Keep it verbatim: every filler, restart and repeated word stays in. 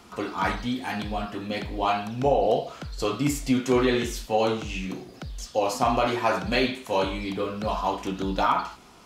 I D and you want to make one more, so this tutorial is for you. Or somebody has made for you, you don't know how to do that,